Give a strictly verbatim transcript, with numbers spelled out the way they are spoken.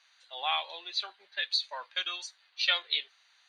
allow only certain tips for poodles shown in